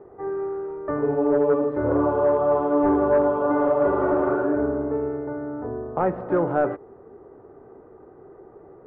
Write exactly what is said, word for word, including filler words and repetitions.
I still have